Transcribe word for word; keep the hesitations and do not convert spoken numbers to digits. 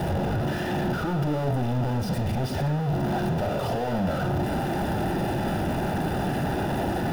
Who drove the ambulance to his town? The coroner.